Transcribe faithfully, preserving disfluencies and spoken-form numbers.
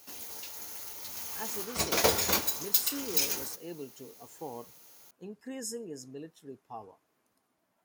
As a result, Mircea was able to afford increasing his military power.